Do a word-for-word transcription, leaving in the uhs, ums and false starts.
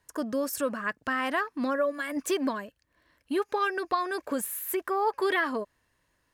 को दोस्रो भाग पाएर म रोमाञ्चित भएँ। यो पढ्नु पाउनु खुसीको कुरा हो।